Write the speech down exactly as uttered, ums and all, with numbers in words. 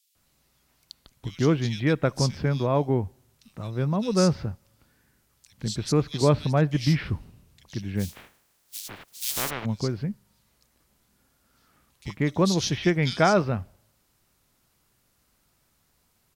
Porque hoje em dia está acontecendo algo, está havendo uma mudança. Tem pessoas que gostam mais de bicho que de gente. Sabe alguma coisa assim? Porque quando você chega em casa,